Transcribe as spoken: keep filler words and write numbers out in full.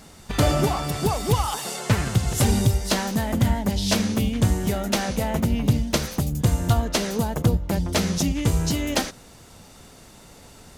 숫자만 하나씩 밀려나가는 어제와 똑같은 짓